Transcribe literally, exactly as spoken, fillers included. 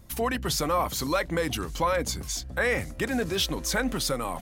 forty percent off select major appliances. And get an additional ten percent off